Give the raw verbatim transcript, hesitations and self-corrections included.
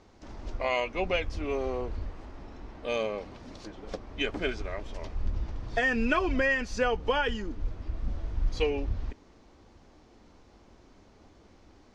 Uh, go back to, uh, uh, yeah, finish it out, I'm sorry. And no man shall buy you. So